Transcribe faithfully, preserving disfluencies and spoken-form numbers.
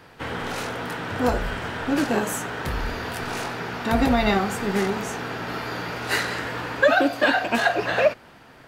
Look, look at this. Don't get my nails, they're dirties.